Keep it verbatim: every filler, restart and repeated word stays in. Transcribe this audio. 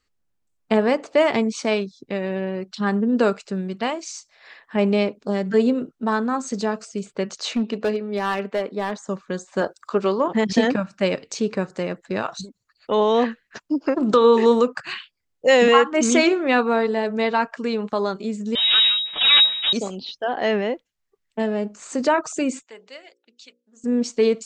Evet ve hani şey e, kendim döktüm bir de. Hani e, dayım benden sıcak su istedi çünkü dayım yerde yer sofrası kurulu çiğ köfte çiğ köfte yapıyor. Oh, Doğululuk. Ben evet, de mis şeyim ya böyle meraklıyım falan izliyorum. sonuçta, evet. Evet, sıcak su istedi. Ki bizim işte